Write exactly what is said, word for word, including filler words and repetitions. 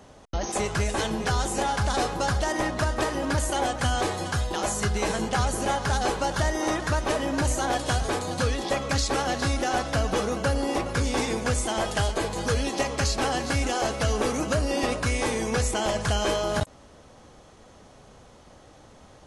अंदाज राता बदल बदल मसाता नासिदे अंदाज राता बदल बदल मसाता गुल दे कश्मीरी राता गुरबल की वसाता गुल दे कश्मीरी राता गुरबल की वसाता।